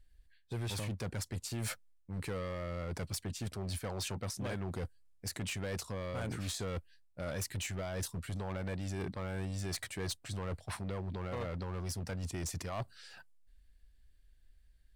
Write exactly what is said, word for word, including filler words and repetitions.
J'ai vu Ensuite, ça. ta perspective. Donc, euh, ta perspective, ton différenciant personnel. Ouais. Donc, euh, est-ce que tu vas être euh, ouais, plus, euh, est-ce que tu vas être plus dans l'analyse, dans l'analyse, est-ce que tu vas être plus dans la profondeur ou dans la, ouais. dans l'horizontalité, et cetera.